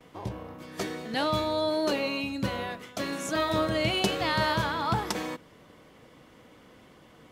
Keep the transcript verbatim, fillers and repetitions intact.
knowing there is only now.